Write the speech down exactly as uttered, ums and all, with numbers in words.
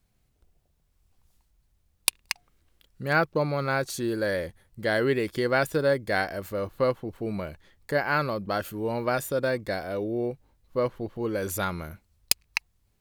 Míakpɔ mɔnatsi le ga wuiɖekɛ va se ɖe ga eve ƒe ƒoƒo me, ke anɔ gbafi wɔm va se ɖe ga ewo ƒe ƒoƒo le zã me.